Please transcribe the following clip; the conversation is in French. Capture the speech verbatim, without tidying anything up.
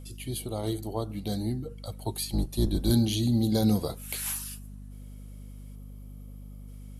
Situé sur la rive droite du Danube, à proximité de Donji Milanovac.